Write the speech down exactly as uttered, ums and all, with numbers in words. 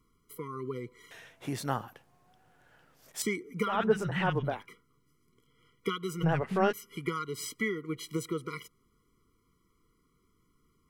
far away. He's not. See, God, God doesn't, doesn't have a back. God doesn't have, have a front. He, God is spirit, which this goes back to